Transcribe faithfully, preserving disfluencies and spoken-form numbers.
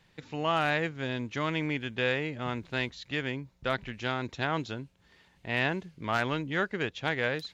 Live, and joining me today on Thanksgiving, Doctor John Townsend and Milan Yurkovich. Hi, guys.